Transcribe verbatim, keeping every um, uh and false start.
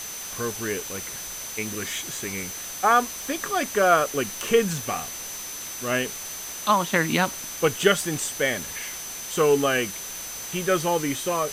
appropriate, like, English singing. Um, think like, uh, like Kids Bop, right? Oh, sure, yep. But just in Spanish. So, like, he does all these songs.